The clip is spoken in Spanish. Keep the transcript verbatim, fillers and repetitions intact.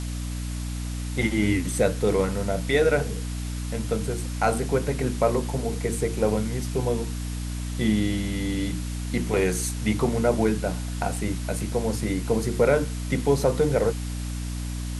y se atoró en una piedra. Entonces, haz de cuenta que el palo como que se clavó en mi estómago y, y pues di como una vuelta, así, así como si, como si fuera el tipo salto en garrocha.